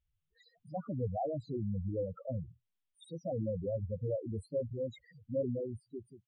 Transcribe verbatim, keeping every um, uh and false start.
Zachowywała się i mówiła jak on. Słyszał media, zaczęła udostępniać norweńskie